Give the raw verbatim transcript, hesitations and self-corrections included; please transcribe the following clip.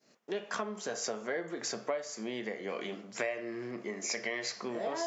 that comes as a very big surprise to me that you're in band in secondary school because